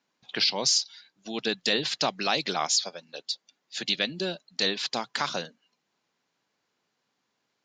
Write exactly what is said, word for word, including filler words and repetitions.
Im Erdgeschoss wurde Delfter Bleiglas verwendet, für die Wände Delfter Kacheln.